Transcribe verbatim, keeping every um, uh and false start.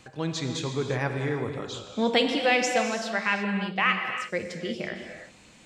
Lindsay, it's so good to have you here with us. Well, thank you guys so much for having me back. It's great to be here.